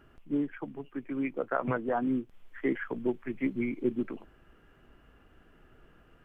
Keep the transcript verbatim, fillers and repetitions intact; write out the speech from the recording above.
যে সভ্য পৃথিবীর কথা আমরা জানি, সেই সভ্য পৃথিবী এ দুটো